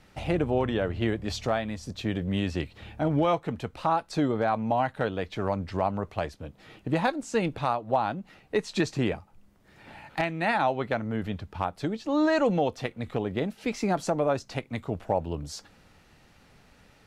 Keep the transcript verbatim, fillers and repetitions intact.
Head of Audio here at the Australian Institute of Music, and welcome to part two of our micro lecture on drum replacement. If you haven't seen part one, it's just here. And now we're going to move into part two, which is a little more technical again, fixing up some of those technical problems.